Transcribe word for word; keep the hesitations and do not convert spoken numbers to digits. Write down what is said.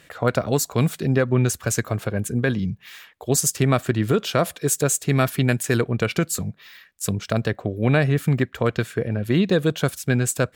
Heute Auskunft in der Bundespressekonferenz in Berlin. Großes Thema für die Wirtschaft ist das Thema finanzielle Unterstützung. Zum Stand der Corona-Hilfen gibt heute für N R W der Wirtschaftsminister